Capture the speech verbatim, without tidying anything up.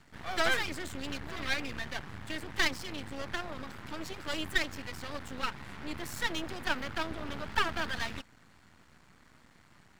得胜也是属于你众儿女们的。所以说感谢你主，当我们同心合一在一起的时候，主啊，你的圣灵就在我们的当中能够大大的来